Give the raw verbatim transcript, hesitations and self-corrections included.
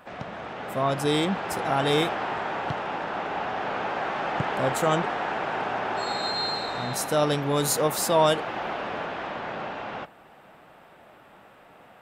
Vardy to Ali. Bertrand. And Sterling was offside.